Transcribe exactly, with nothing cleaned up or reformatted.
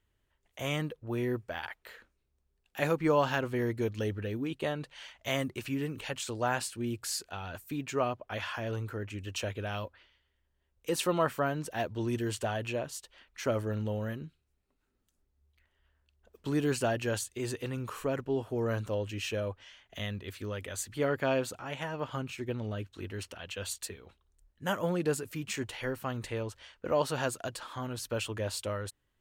And we're back. I hope you all had a very good Labor Day weekend, and if you didn't catch the last week's uh, feed drop, I highly encourage you to check it out. It's from our friends at Bleeders Digest, Trevor and Lauren. Bleeders Digest is an incredible horror anthology show, and if you like S C P Archives, I have a hunch you're going to like Bleeders Digest too. Not only does it feature terrifying tales, but it also has a ton of special guest stars.